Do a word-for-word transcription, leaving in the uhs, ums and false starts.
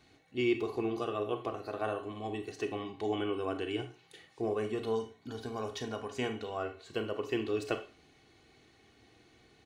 y pues con un cargador para cargar algún móvil que esté con un poco menos de batería. Como veis, yo todo lo tengo al ochenta por ciento, al setenta por ciento. Esta